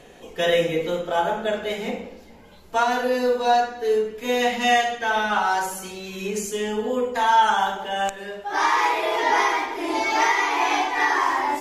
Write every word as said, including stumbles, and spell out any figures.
करेंगे। तो प्रारंभ करते हैं। पर्वत कहता शीस उठाकर, पर्वत कहता